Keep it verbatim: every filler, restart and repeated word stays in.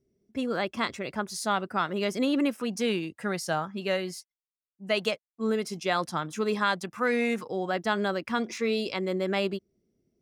people that they catch when it comes to cybercrime. He goes, and even if we do, Carissa, he goes, they get limited jail time. It's really hard to prove, or they've done another country and then there may be